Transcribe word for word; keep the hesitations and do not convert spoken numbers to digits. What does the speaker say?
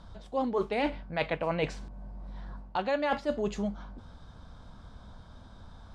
उसको हम बोलते हैं मेकाट्रॉनिक्स। अगर मैं आपसे पूछूं